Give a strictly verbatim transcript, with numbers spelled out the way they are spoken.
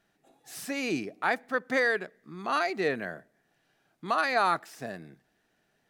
See, I've prepared my dinner, my oxen,